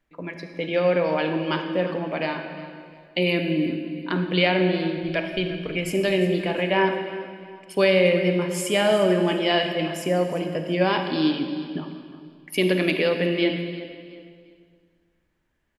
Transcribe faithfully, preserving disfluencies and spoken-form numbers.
comercio exterior o algún máster como para eh, ampliar mi, mi perfil, porque siento que en mi carrera fue demasiado de humanidades, demasiado cualitativa y no, siento que me quedó pendiente.